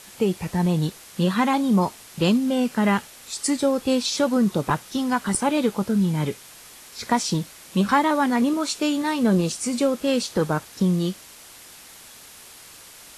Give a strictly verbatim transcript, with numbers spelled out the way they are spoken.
っていたために、三原にも連盟から出場停止処分と罰金が課されることになる。しかし、三原は何もしていないのに出場停止と罰金に